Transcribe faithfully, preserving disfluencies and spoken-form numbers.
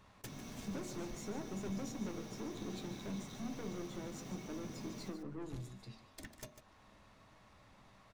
Dyslexia is a disability which affects individuals' ability to read.